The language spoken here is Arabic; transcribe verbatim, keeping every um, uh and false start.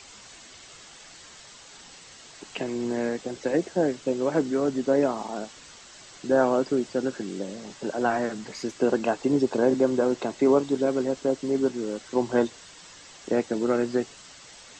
كان كان ساعتها كان الواحد بيقعد يضيّع يضيّع وقته ويتسلى في ال في الألعاب، بس أنت رجّعتني ذكريات جامدة أوي، كان في برضه اللعبة اللي هي بتاعة neighbor from hell اللي هي كانوا بيقولوا عليها إزاي